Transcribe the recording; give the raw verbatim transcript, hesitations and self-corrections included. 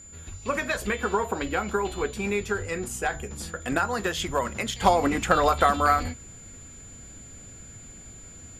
Look at this, make her grow from a young girl to a teenager in seconds. And not only does she grow an inch taller when you turn her left arm around,